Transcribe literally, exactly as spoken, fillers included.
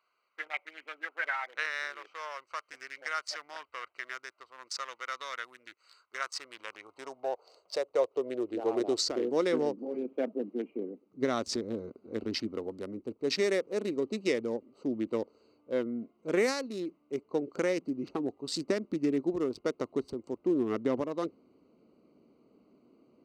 appena finito di operare. Eh, lo so, infatti ti ringrazio molto perché mi ha detto sono un solo operatore, quindi grazie mille Enrico, ti rubo sette otto minuti no, come no, tu sai. Volevo... È sempre un piacere. Grazie, eh, è reciproco ovviamente il piacere. Enrico, ti chiedo subito, ehm, reali e concreti, diciamo così, tempi di recupero rispetto a questo infortunio, non abbiamo parlato anche